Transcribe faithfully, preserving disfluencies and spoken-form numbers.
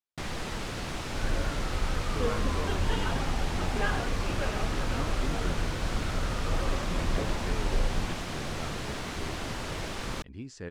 And he said,